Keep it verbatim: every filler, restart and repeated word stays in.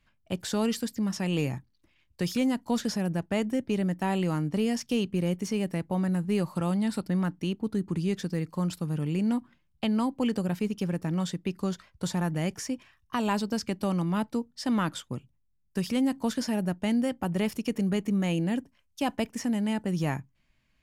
εξόριστο στη Μασσαλία. Το χίλια εννιακόσια σαράντα πέντε πήρε μετάλλιο Ανδρείας και υπηρέτησε για τα επόμενα δύο χρόνια στο τμήμα τύπου του Υπουργείου Εξωτερικών στο Βερολίνο, ενώ πολιτογραφήθηκε Βρετανός υπήκος το σαράντα έξι, αλλάζοντας και το όνομά του σε Maxwell. Το χίλια εννιακόσια σαράντα πέντε παντρεύτηκε την Μπέτι Μέιναρντ και απέκτησαν εννέα παιδιά.